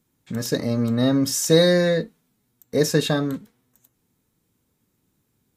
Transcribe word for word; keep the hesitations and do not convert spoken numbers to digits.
مثل امینم. سه اسش هم